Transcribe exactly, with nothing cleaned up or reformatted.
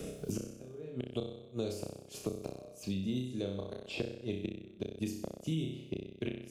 За это время международное сообщество стало свидетелем окончания периода деспотии и